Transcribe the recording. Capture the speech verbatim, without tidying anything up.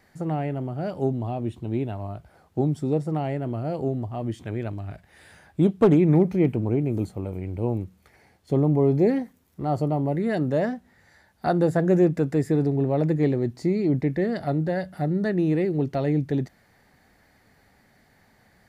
சுதர்சனாய நமக, ஓம் மகாவிஷ்ணுவே நமக, ஓம் சுதர்சனாய நமக, ஓம் மகாவிஷ்ணுவே நமக. இப்படி நூற்றி எட்டு முறை நீங்கள் சொல்ல வேண்டும். சொல்லும் பொழுது நான் சொன்ன மாதிரி அந்த அந்த சங்கதீர்த்தத்தை சிறிது உங்கள் வலது கையில் வச்சு விட்டுட்டு அந்த அந்த நீரை உங்கள் தலையில் தெளித்து